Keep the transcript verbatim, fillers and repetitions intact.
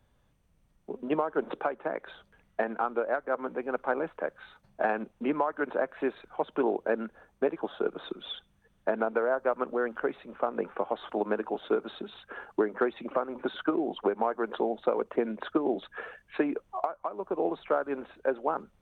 New migrants pay tax, and under our government they're going to pay less tax. And new migrants access hospital and medical services. And under our government, we're increasing funding for hospital and medical services. We're increasing funding for schools, where migrants also attend schools. See, I, I look at all Australians as one.